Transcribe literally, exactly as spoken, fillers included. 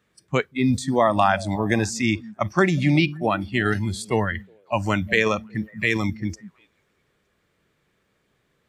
put into our lives. And we're going to see a pretty unique one here in the story of when Balaam, Balaam continued.